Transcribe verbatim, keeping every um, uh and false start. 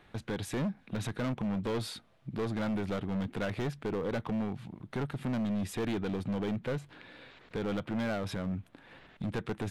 pues per se, la sacaron como dos, dos grandes largometrajes, pero era como, creo que fue una miniserie de los noventas, pero la primera, o sea, intérpretes